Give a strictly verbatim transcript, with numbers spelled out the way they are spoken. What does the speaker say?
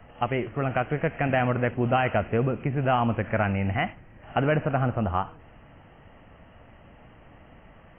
අපේ ශ්‍රී ලංකා ක්‍රිකට් කණ්ඩායමට දැක්වූ දායකත්වය ඔබ කිසිදා අමතක කරන්නේ නැහැ. අද වැඩසටහන සඳහා